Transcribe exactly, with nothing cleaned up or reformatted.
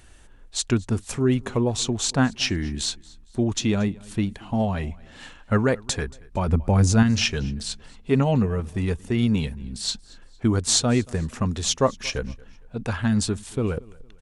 stood the three colossal statues, forty-eight feet high, erected by the Byzantines in honor of the Athenians, who had saved them from destruction at the hands of Philip.